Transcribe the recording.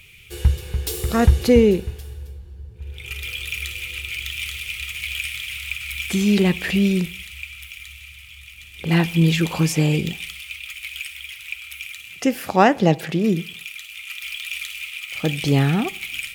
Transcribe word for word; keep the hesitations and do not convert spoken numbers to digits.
Raté. Dis la pluie, lave mes joues groseilles. T'es froide la pluie. Frotte bien.